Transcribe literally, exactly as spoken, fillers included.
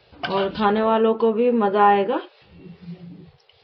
और खाने वालों को भी मजा आएगा।